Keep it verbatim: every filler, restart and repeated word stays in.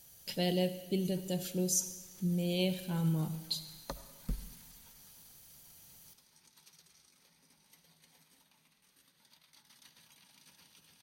Quelle bildet der Fluss Mehramat.